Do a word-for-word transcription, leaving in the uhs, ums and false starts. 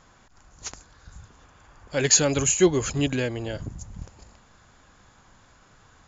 александр устюгов не для меня